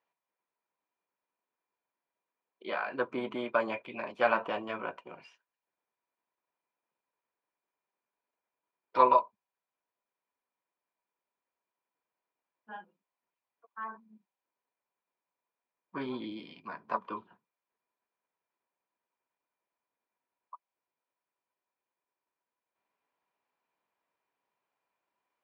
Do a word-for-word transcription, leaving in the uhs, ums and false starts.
Ya, lebih dibanyakin aja latihannya berarti, Mas. Kalau wih, mantap tuh.